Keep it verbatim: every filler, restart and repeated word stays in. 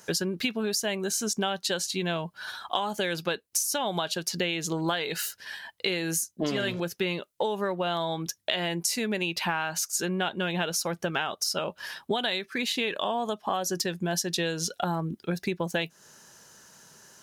and people who are saying this is not just, you know, authors, but so much of today's life is mm. dealing with being overwhelmed and too many tasks and not knowing how to sort them out. So one, I appreciate all the positive messages um, with people thank